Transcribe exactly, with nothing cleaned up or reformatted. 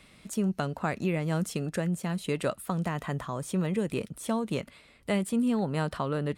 经板块依然邀请专家学者放大探讨新闻热点焦点。但今天我们要讨论的